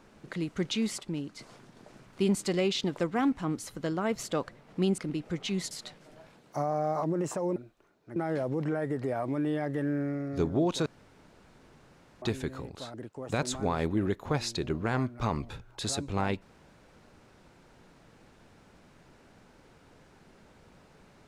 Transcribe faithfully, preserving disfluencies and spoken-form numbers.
locally produced meat. The installation of the ram pumps for the livestock means can be produced. The water is difficult. That's why we requested a ram pump to supply